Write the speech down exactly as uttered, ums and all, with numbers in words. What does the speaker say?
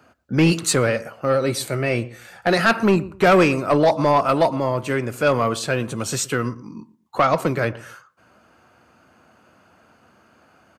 meat to it, or at least for me. And it had me going a lot more, a lot more during the film. I was turning to my sister and quite often going,